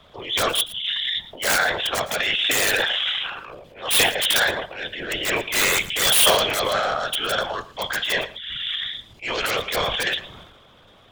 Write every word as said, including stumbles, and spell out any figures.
Luiz Jones ya eso aparece, no sé, estrany, perquè estic veient que, que això no va ajudar a molt poca gent. I bueno, el que va fer és